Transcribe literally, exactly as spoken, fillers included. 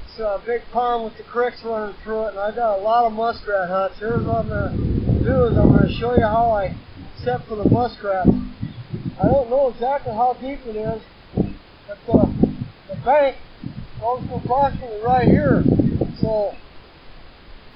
It's a big pond with the creeks running through it, and I got a lot of muskrat huts. Here's what I'm going to do is I'm going to show you how I set for the muskrat. I don't know exactly how deep it is, but the, the bank goes approximately right here. So